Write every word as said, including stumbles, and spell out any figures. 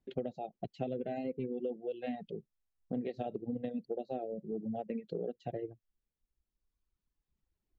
थोड़ा सा अच्छा लग रहा है कि वो लोग बोल रहे हैं, तो उनके साथ घूमने में थोड़ा सा और वो घुमा देंगे तो और अच्छा रहेगा।